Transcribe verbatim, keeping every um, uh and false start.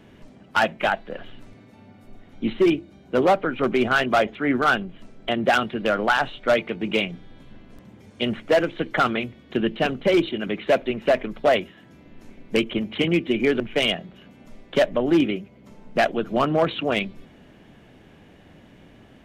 I've got this. You see, the Leopards were behind by three runs and down to their last strike of the game. Instead of succumbing to the temptation of accepting second place, they continued to hear the fans, kept believing that with one more swing,